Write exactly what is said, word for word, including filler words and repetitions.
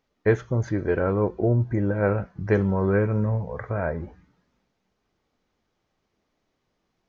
Es considerado un pilar del moderno Rai.